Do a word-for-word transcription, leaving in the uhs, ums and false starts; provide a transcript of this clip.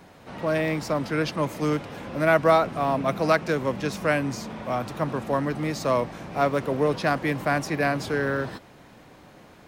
playing some traditional flute, and then I brought um, a collective of just friends uh, to come perform with me. So I have like a world champion fancy dancer.